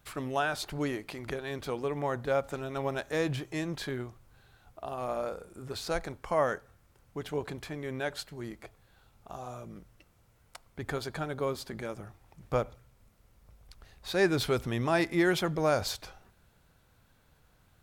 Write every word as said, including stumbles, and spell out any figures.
from last week and get into a little more depth, and then I want to edge into uh, the second part, which will continue next week, um, because it kind of goes together. But say this with me: my ears are blessed.